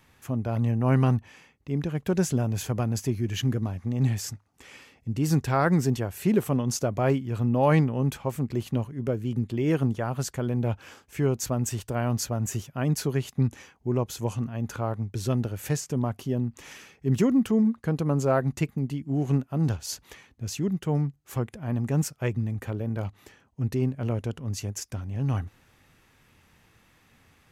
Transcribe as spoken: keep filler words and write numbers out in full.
von Daniel Neumann, dem Direktor des Landesverbandes der jüdischen Gemeinden in Hessen. In diesen Tagen sind ja viele von uns dabei, ihren neuen und hoffentlich noch überwiegend leeren Jahreskalender für zwanzig dreiundzwanzig einzurichten, Urlaubswochen eintragen, besondere Feste markieren. Im Judentum, könnte man sagen, ticken die Uhren anders. Das Judentum folgt einem ganz eigenen Kalender und den erläutert uns jetzt Daniel Neumann.